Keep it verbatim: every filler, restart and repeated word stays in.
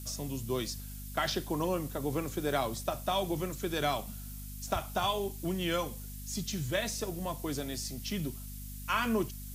São dos dois. Caixa Econômica, governo federal. Estatal, governo federal. Estatal, União. Se tivesse alguma coisa nesse sentido, a notícia